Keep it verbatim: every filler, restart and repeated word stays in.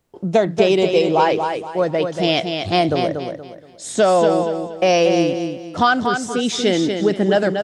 their day-to-day life, life or they, or they can't, can't handle, handle it. it. So, so a conversation, conversation with another